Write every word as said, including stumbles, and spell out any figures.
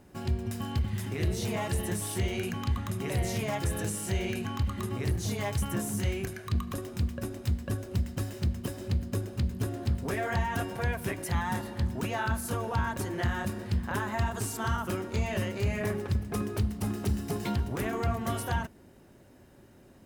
Isn't she ecstasy? Isn't she ecstasy? Isn't she ecstasy? We're at a perfect height. We are so wide tonight. I have a smile from ear to ear. We're almost out.